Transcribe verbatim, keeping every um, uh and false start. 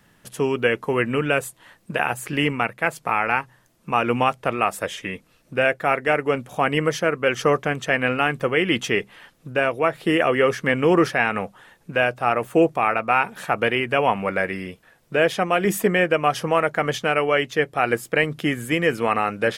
څو د کووډ نولس د اصلي مرکز په اړه معلومات ترلاسه شي. د کارګر ګوند پخوانی مشر بل شورټن چینل ناین ته ویلي چې د غوښې او یو شمېر نورو شیانو د تعرفو په اړه به خبرې دوام ولري. د شمالي سیمې د ماشومانو کمشنر وایي چې په السپرینګ کې ځینې ځوانان د